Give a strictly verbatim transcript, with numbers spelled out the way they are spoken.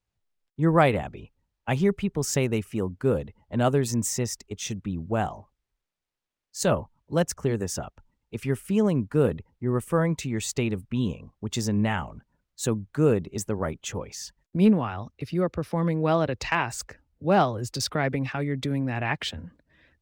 You're right, Abby. I hear people say they feel good, and others insist it should be well. So, let's clear this up. If you're feeling good, you're referring to your state of being, which is a noun, so good is the right choice. Meanwhile, if you are performing well at a task, well is describing how you're doing that action.